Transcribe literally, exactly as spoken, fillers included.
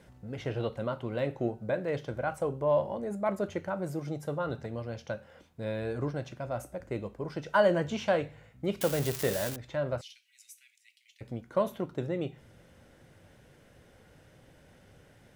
Myślę, że do tematu lęku będę jeszcze wracał, bo on jest bardzo ciekawy, zróżnicowany. Tutaj można jeszcze y, różne ciekawe aspekty jego poruszyć, ale na dzisiaj niech to będzie tyle. Chciałem Was szczególnie zostawić z jakimiś takimi konstruktywnymi